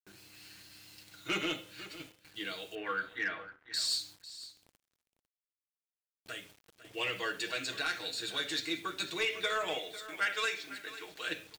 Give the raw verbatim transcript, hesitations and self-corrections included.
you know, or, you know, like one of our defensive tackles, his wife just gave birth to twin girls. Congratulations, Mitchell, but